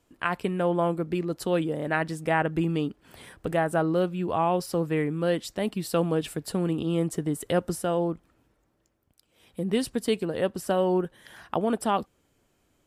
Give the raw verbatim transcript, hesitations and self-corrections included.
I can no longer be Latoya and I just gotta be me. But guys, I love you all so very much. Thank you so much for tuning in to this episode. In this particular episode, I want to talk